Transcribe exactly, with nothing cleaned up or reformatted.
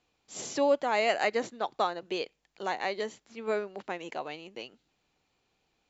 so tired I just knocked out on the bed like I just didn't even remove my makeup or anything